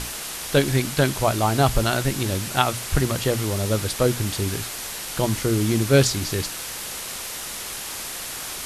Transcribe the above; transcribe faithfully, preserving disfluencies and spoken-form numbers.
don't think don't quite line up. And I think, you know, out of pretty much everyone I've ever spoken to that's gone through a university system,